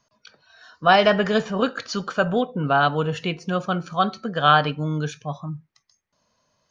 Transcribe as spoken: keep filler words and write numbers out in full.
Weil der Begriff Rückzug verboten war, wurde stets nur von Frontbegradigungen gesprochen.